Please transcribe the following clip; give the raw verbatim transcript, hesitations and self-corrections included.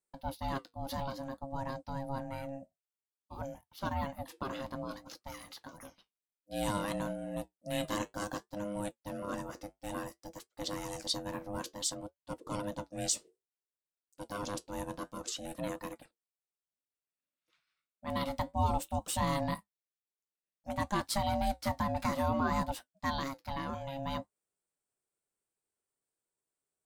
tuosta jatkuu sellaisena kuin voidaan toivoa, niin on sarjan yksi parhaita maalivahtajia ensi kaudella. Joo, en ole nyt niin tarkkaan kattonut muiden maalivahtien tilannetta tästä kesän jäljiltä sen verran ruosteessa, mutta top kolme, top viisi tota osastoa joka tapauksessa liikan ihan kärki. Mennään sitten puolustukseen. Mitä katselin itse tai mikä se oma ajatus tällä hetkellä on, niin meidän